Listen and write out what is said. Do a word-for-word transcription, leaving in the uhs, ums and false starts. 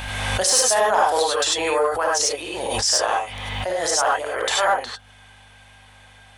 Missus Van Raffles went to New York Wednesday evening, said I, and has not yet returned.